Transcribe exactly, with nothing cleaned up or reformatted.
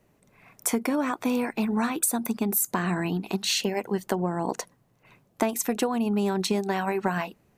to go out there and write something inspiring and share it with the world. Thanks for joining me on Jen Lowry Write.